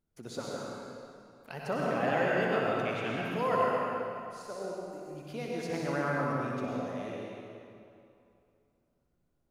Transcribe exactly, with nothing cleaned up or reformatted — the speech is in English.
For the summer. I told you, I already live on vacation. I'm in Florida. So, you can't just hang around on the beach all day.